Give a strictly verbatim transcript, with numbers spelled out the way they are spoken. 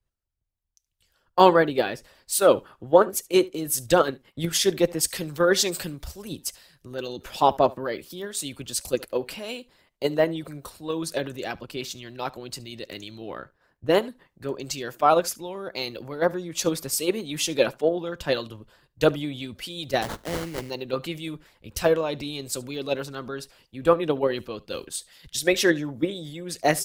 Alrighty, guys, so once it is done, you should get this conversion complete little pop-up right here, so you could just click OK, and then you can close out of the application. You're not going to need it anymore. Then, go into your File Explorer, and wherever you chose to save it, you should get a folder titled W U P N, and then it'll give you a title I D and some weird letters and numbers. You don't need to worry about those. Just make sure you reuse S